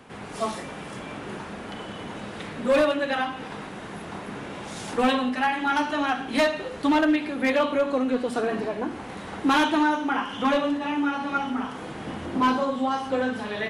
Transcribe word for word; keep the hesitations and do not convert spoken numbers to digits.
Okay, डोळे बंद करा, डोळे बंद करा आणि मनातल्या मनात हे तुम्हाला मी वेगळा प्रयोग करून घेतो सगळ्यांच्याकडनं. मनातल्या मनात म्हणा, डोळे बंद करा आणि मनातल्या मनात म्हणा, माझा उजवा हात कडक झालेला आहे,